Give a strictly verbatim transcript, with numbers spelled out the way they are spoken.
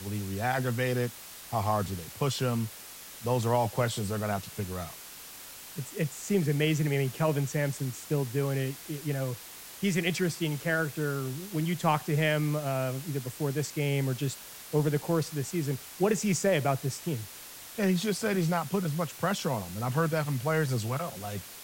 Will he re-aggravate it? How hard do they push him? Those are all questions they're going to have to figure out. It's, it seems amazing to me. I mean, Kelvin Sampson's still doing it. it you know, he's an interesting character. When you talk to him, uh, either before this game or just over the course of the season, what does he say about this team? Yeah, he's just said he's not putting as much pressure on them. And I've heard that from players as well. Like,